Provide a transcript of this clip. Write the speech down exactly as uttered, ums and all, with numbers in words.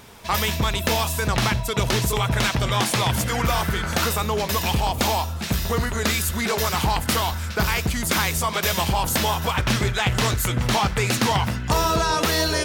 I make money fast, then I'm back to the hood so I can have the last laugh. Still laughing, cause I know I'm not a half heart. When we release, we don't want a half chart. The I Q's high, some of them are half smart, but I do it like Ronson, hard day's graph. All I really